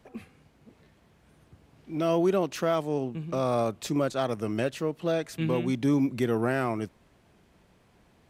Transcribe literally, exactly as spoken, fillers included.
No, we don't travel mm-hmm. uh, too much out of the Metroplex, mm-hmm. but we do get around.